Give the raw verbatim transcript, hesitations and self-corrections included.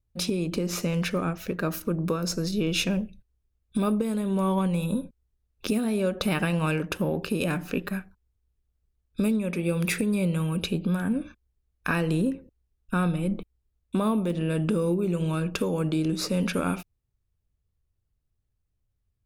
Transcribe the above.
tye i te Central Africa Football Association ma bene mogo ni gin aye oteko ngolo tuko ki Africa. Me nyuto yom cwinye nongo tic man, Ali Ahmed ma obedo ladoo wil ngolo tuko odilo Central Africa